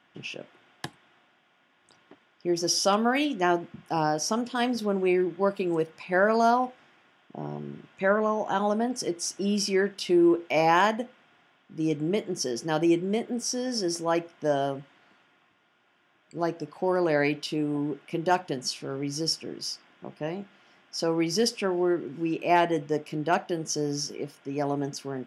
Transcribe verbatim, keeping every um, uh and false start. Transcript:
relationship. Here's a summary. Now, uh, sometimes when we're working with parallel um, parallel elements, it's easier to add the admittances. Now, the admittances is like the like the corollary to conductance for resistors. Okay, so resistor, we're, we added the conductances if the elements were in